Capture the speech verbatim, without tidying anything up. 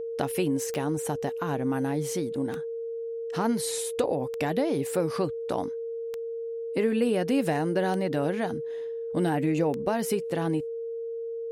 trötta finskan satte armarna i sidorna. Han stakar dig för sjutton. Är du ledig vänder han i dörren och när du jobbar sitter han i